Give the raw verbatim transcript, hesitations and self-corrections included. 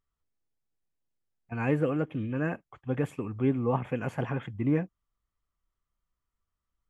انا عايز اقول لك ان انا كنت باجي اسلق البيض، اللي هو حرفيا اسهل حاجه في الدنيا.